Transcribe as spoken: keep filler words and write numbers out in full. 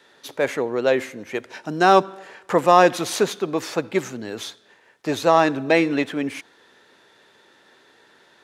special relationship, and now provides a system of forgiveness designed mainly to ensure